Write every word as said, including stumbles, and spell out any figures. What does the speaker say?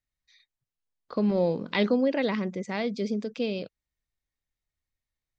como algo muy relajante, ¿sabes? Yo siento que